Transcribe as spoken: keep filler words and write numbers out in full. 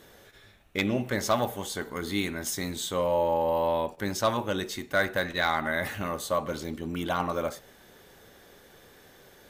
E non pensavo fosse così, nel senso, pensavo che le città italiane, non lo so, per esempio Milano della